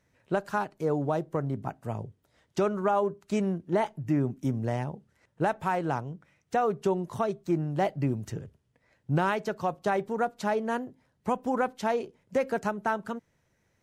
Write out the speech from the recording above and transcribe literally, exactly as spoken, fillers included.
และคาดเอวไว้ปรนนิบัติเราจนเรากินและดื่มอิ่มแล้วและภายหลังเจ้าจงค่อยกินและดื่มเถิดนายจะขอบใจผู้รับใช้นั้นเพราะผู้รับใช้ได้กระทำตามคำ